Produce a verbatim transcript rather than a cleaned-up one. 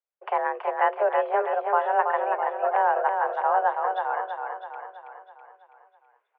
que l'entitat d'origen proposa la candidatura del defensor o defensora.